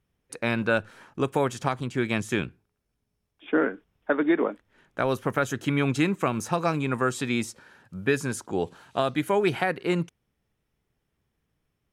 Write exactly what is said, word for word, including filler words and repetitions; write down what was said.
And uh, look forward to talking to you again soon. Sure. Have a good one. That was Professor Kim Yong-jin from Seogang University's Business School. Uh, before we head into